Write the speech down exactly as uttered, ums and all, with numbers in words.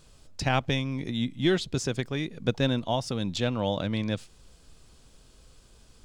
tapping, you're specifically, but then in also in general, I mean, if